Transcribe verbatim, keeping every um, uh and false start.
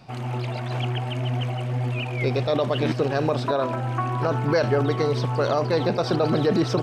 Oke, kita udah pakai stun hammer sekarang. Not bad, you're making. Oke, kita sudah menjadi